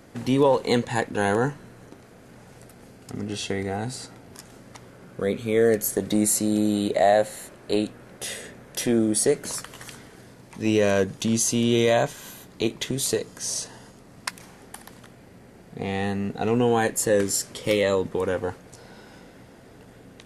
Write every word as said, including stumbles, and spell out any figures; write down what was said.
DeWalt impact driver. Let me just show you guys. Right here, it's the D C F eight two six. The uh, D C F eight two six. And I don't know why it says K L, but whatever.